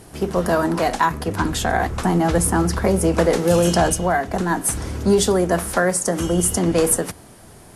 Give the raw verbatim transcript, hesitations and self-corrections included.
People go and get acupuncture. I know this sounds crazy, but it really does work, and that's usually the first and least invasive